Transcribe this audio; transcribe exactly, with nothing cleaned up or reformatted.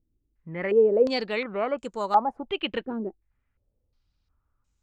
நிறைய இளைஞர்கள் வேலைக்கு போகாம சுத்திக்கிட்டு இருக்காங்க.